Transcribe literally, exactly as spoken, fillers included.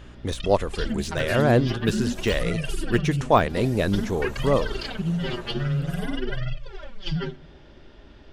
Miss Waterford was there, and Missus J, Richard Twining, and George Rowe.